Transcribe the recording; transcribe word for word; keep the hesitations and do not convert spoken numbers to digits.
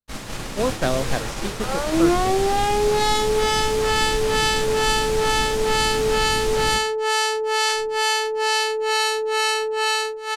Poor fellow had a secret that